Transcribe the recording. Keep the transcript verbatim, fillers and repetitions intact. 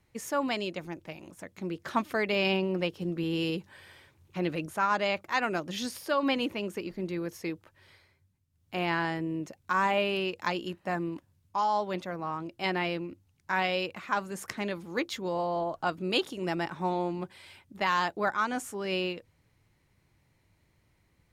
So many different things. There can be comforting. They can be kind of exotic. I don't know. There's just so many things that you can do with soup. And I I eat them all winter long. And I I have this kind of ritual of making them at home that where honestly